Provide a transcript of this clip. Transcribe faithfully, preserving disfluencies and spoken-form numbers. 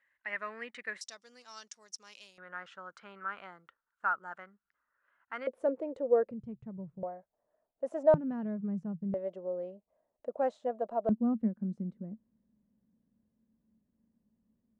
I have only to go stubbornly on towards my aim, and I shall attain my end, thought Levin. And it's something to work and take trouble for. This is not a matter of myself individually. The question of the public welfare comes into it.